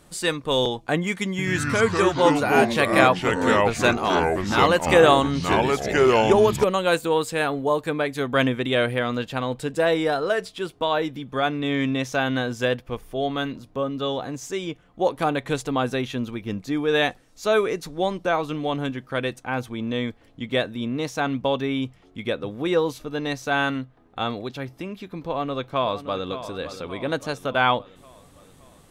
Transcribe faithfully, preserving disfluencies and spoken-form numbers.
simple, and you can use, use code DOORBOBS at checkout for three percent off. Now let's get on to now let's get on. Yo, what's going on, guys? DOORBOBS here, and welcome back to a brand new video here on the channel. Today, uh, let's just buy the brand new Nissan Z Performance bundle and see what kind of customizations we can do with it. So it's one thousand one hundred credits, as we knew. You get the Nissan body, you get the wheels for the Nissan, um, which I think you can put on other cars by the looks of this. So we're going to test that out.